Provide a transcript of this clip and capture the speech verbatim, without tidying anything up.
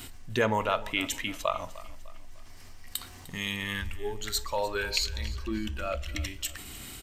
demo.php file. And we'll just call this include.php.